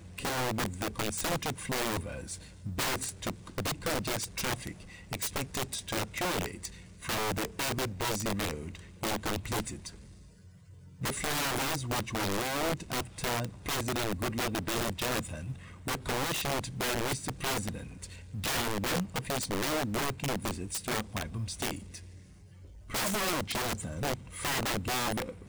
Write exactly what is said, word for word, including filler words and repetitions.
can, with the concentric flyovers built to decongest traffic, expected to accumulate from the ever-busy road when completed. The flyovers, which were named after President Goodluck Ebele Jonathan, were commissioned by Mister President during one of his many working visits to Akwa Ibom State. President Jonathan further gave